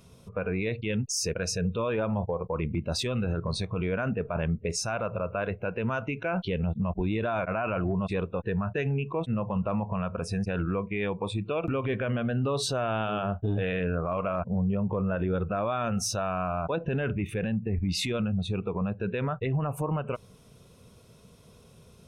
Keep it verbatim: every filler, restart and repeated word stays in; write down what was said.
Perdigués, quien se presentó, digamos, por, por invitación desde el Consejo Deliberante para empezar a tratar esta temática, quien nos, nos pudiera aclarar algunos ciertos temas técnicos. No contamos con la presencia del bloque opositor. Bloque Cambia Mendoza, uh-huh. eh, ahora Unión con la Libertad Avanza. Puedes tener diferentes visiones, ¿no es cierto?, con este tema. Es una forma de trabajar